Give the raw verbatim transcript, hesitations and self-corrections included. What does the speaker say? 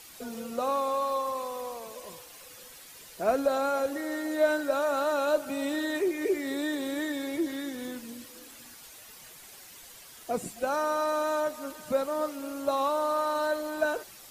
الله ألا لي لابين أستغفر الله